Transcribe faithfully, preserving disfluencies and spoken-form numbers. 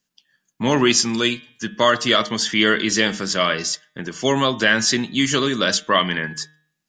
More recently, the party atmosphere is emphasized, and the formal dancing usually less prominent.